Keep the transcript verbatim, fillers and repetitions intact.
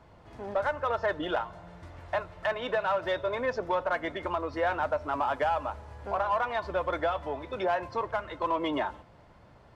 Hmm. Bahkan kalau saya bilang, N I dan Al Zaitun ini sebuah tragedi kemanusiaan atas nama agama. Orang-orang hmm. yang sudah bergabung itu dihancurkan ekonominya.